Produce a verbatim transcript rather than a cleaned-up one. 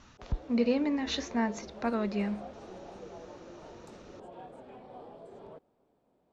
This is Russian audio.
беременна в шестнадцать пародия